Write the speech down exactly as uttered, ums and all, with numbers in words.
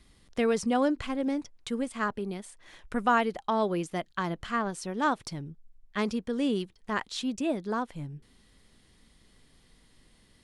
There was no impediment to his happiness, provided always that Ida Palliser loved him, and he believed that she did love him.